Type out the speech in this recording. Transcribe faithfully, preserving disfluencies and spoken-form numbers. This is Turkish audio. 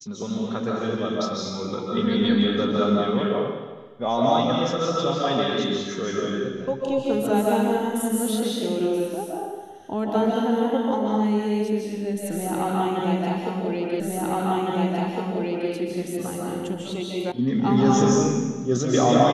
Onun kategorileri var sanırım orada. Eminim yıllardan biri var. Ve Almanya'nın sanırım tramvayla geçmiş şöyle. Çok yakın zaten sınır şehri orası. Oradan da hemen Almanya'ya geçebilirsin veya Almanya'dayken hep oraya geçebilirsin veya Almanya'dayken hep oraya geçebilirsin. Aynen çok şey güzel. Yazın, yazın bir Almanya